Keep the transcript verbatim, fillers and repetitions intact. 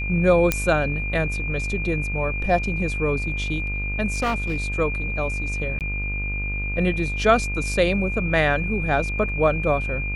"No, son," answered Mister Dinsmore, patting his rosy cheek and softly stroking Elsie's hair. "And it is just the same with a man who has but one daughter.